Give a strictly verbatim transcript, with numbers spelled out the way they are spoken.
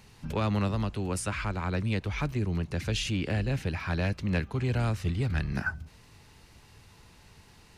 ومنظمة الصحة العالمية تحذر من تفشي آلاف الحالات من الكوليرا في اليمن.